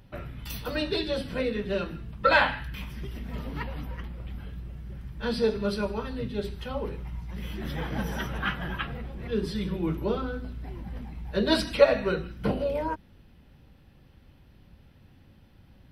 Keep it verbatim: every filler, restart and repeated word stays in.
I mean, they just painted him black. I said to myself, why didn't they just tow him? Didn't see who it was. And this cat went, boom.